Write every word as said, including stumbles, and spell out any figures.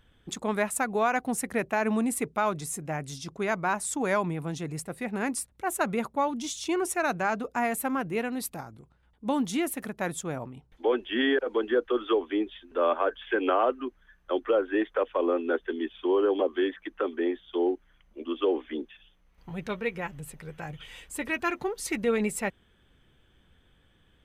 A gente conversa agora com o secretário municipal de Cidades de Cuiabá, Suelme Evangelista Fernandes, para saber qual destino será dado a essa madeira no estado. Bom dia, secretário Suelme. Bom dia, bom dia a todos os ouvintes da Rádio Senado. É um prazer estar falando nesta emissora, uma vez que também sou um dos ouvintes. Muito obrigada, secretário. Secretário, como se deu a iniciativa